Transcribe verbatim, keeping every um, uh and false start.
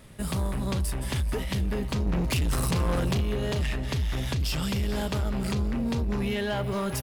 هات بهم بگو که خالیه جای لبم روی لبات